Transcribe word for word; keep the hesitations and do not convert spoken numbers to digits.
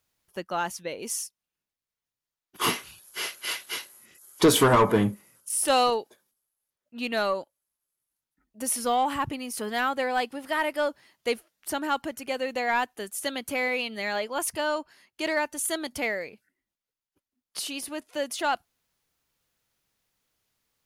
the glass vase. Just for helping. So, you know, this is all happening. So now they're like, we've got to go. They've somehow put together, they're at the cemetery, and they're like, let's go get her at the cemetery. She's with the shop.